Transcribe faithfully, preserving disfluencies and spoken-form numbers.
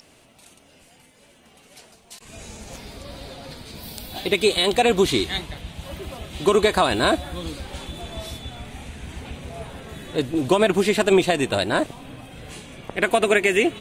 এটা কি অ্যাঙ্কারের ভুসি? গরুকে খাওয়ায় না? গমের ভুসির সাথে মিশাই দিতে হয় না? এটা কত করে কেজি?